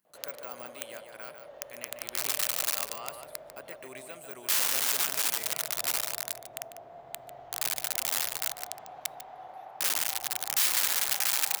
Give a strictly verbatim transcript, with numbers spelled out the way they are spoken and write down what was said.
ਕਰਤਾਵਾਂ ਦੀ ਯਾਤਰਾ, ਕਨੈਕਟੀਵਿਟੀ, ਆਵਾਸ ਅਤੇ ਟੂਰਿਜ਼ਮ ਜ਼ਰੂਰਤਾਂ ਦਾ ਧਿਆਨ ਰੱਖੇਗਾ।